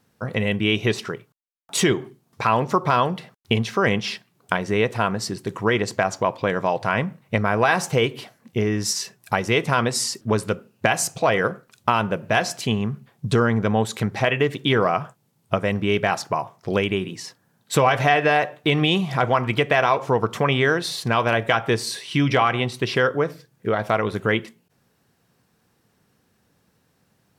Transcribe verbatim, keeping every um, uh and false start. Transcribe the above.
in N B A history. Two, pound for pound, inch for inch, Isaiah Thomas is the greatest basketball player of all time. And my last take is Isaiah Thomas was the best player on the best team during the most competitive era of N B A basketball, the late eighties. So I've had that in me. I've wanted to get that out for over twenty years. Now that I've got this huge audience to share it with, I thought it was a great